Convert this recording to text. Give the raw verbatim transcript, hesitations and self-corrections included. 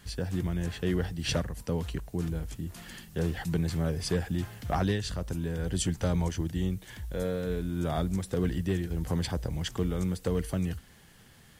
ساحلي معناها شيء واحد يشرف توك يقول في يعني يحب الناس هذا ساحلي. علاش؟ خاطر الريزولتا موجودين آه على المستوى الاداري ما فماش حتى مشكل، على المستوى الفني